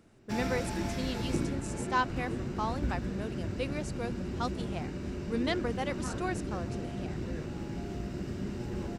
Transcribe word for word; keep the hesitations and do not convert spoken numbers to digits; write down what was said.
Remember, its continued use tends to stop hair from falling by promoting a vigorous growth of healthy hair. Remember that it restores color to the hair.